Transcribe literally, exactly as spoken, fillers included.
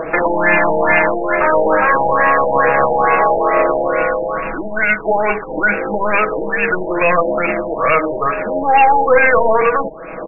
Christmas, we do love it, and the snow they are